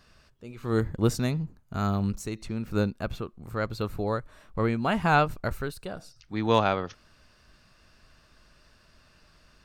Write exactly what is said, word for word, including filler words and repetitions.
Thank you for listening. Um, stay tuned for the episode for episode four, where we might have our first guest. We will have our